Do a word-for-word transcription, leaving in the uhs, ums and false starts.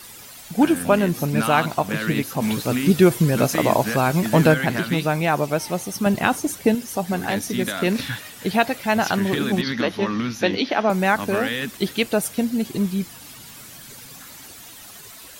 Gute Freundinnen von mir sagen auch, ich helikoptere. Die dürfen mir das aber auch sagen. Und dann kann ich nur sagen, ja, aber weißt du was, das ist mein erstes Kind, das ist auch mein einziges Kind. Ich hatte keine andere Übungsfläche. Wenn ich aber merke, ich gebe das Kind nicht in die